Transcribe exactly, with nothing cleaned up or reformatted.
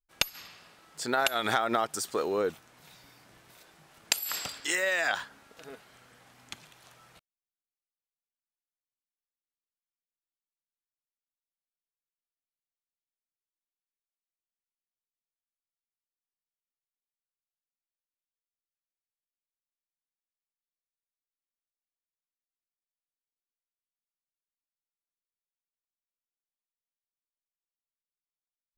Tonight on How Not to Split Wood. Yeah!